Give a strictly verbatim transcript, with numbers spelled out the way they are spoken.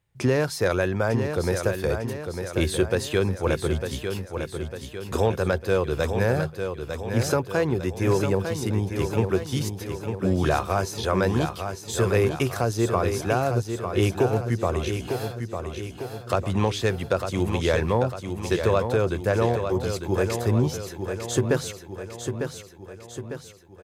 Hitler sert l'Allemagne comme estafette et se passionne pour la politique. Grand amateur de Wagner, il s'imprègne des théories antisémites et complotistes où la race germanique serait écrasée par les Slaves et corrompue par les Juifs. Rapidement chef du parti ouvrier allemand, cet orateur de talent au discours extrémiste se persuade